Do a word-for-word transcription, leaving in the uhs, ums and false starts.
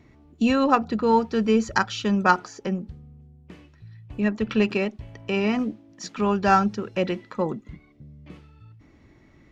you have to go to this action box and you have to click it and scroll down to edit code.